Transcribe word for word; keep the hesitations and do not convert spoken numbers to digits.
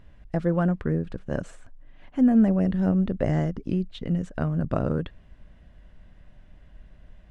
Everyone approved of this, and then they went home to bed, each in his own abode.